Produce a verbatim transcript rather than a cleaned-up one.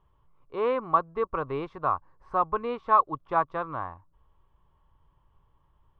एह् मध्य प्रदेश दा सभनें शा उच्चा झरना ऐ।